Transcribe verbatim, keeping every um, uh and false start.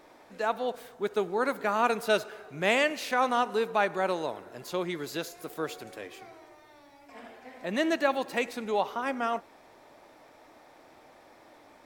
The devil with the word of God and says, man shall not live by bread alone. And so he resists the first temptation. And then the devil takes him to a high mountain